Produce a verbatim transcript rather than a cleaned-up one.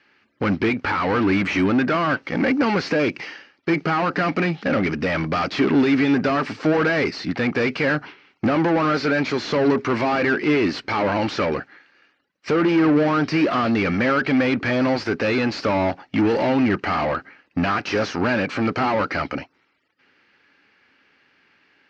when big power leaves you in the dark. And make no mistake, big power company, they don't give a damn about you. It'll leave you in the dark for four days. You think they care? Number one residential solar provider is Power Home Solar. thirty-year warranty on the American-made panels that they install. You will own your power, not just rent it from the power company.